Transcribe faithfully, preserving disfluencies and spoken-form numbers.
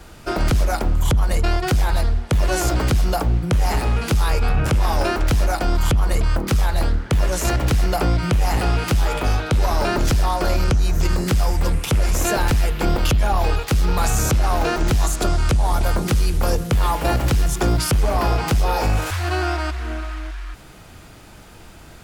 Put a hundred down and put us on the map. Like, whoa. Put a hundred down and put us on the map. Like, whoa. Y'all ain't even know the place I had to go. My soul lost a part of me, but now I lose control. Like